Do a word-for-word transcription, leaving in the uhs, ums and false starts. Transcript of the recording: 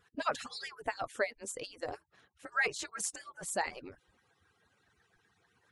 Not wholly without friends either, for Rachel was still the same.